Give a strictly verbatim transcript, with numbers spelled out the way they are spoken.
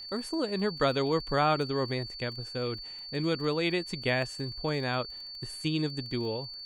Ursula and her brother were proud of the romantic episode and would relate it to guests and point out the scene of the duel.